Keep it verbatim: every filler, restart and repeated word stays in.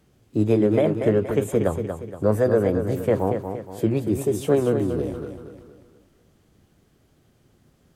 Il est le même que le précédent, dans un domaine différent, celui des cessions immobilières.